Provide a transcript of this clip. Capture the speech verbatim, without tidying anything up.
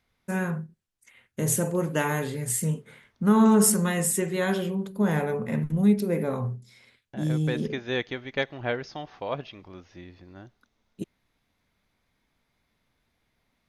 essa, essa abordagem, assim. Nossa, mas você viaja junto com ela, é muito legal. É, eu E pesquisei aqui, eu vi que é com Harrison Ford, inclusive, né?